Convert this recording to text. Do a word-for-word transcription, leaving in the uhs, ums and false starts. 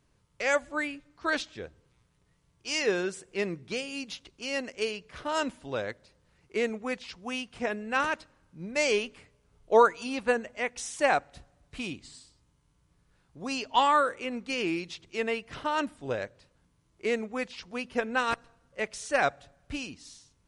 Every Christian is engaged in a conflict in which we cannot make or even accept peace. We are engaged in a conflict in which we cannot accept peace.